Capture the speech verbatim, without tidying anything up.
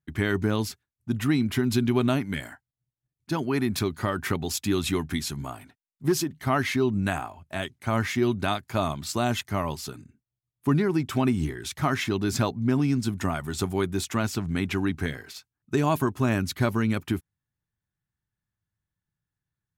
Repair bills? The dream turns into a nightmare. Don't wait until car trouble steals your peace of mind. Visit CarShield now at carshield.com slash Carlson. For nearly twenty years, CarShield has helped millions of drivers avoid the stress of major repairs. They offer plans covering up to